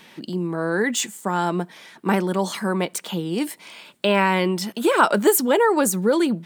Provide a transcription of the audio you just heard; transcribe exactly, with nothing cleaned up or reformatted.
emerge from my little hermit cave. And yeah, this winter was really